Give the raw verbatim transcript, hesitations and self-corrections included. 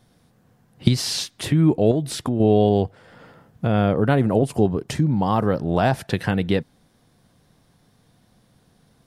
He's too old school, uh, or not even old school, but too moderate left to kind of get